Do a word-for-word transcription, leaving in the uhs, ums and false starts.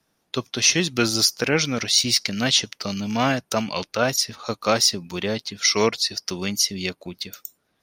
Тобто щось беззастережно російське начебто немає там алтайців, хакасів, бурятів, шорців, тувинців, якутів.